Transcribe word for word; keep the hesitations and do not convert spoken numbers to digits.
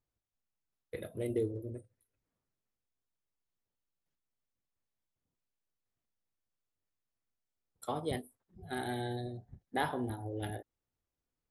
Khởi động lên đường luôn đấy. Có chứ anh. À, đá hôm nào là